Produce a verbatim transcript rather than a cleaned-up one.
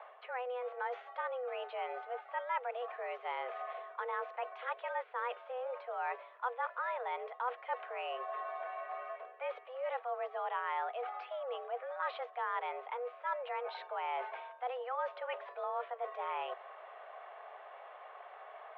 Mediterranean's most stunning regions with celebrity cruises on our spectacular sightseeing tour of the island of Capri. This beautiful resort isle is teeming with luscious gardens and sun-drenched squares that are yours to explore for the day.